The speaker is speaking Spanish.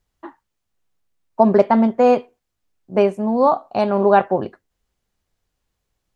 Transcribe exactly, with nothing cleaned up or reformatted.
completamente desnudo en un lugar público.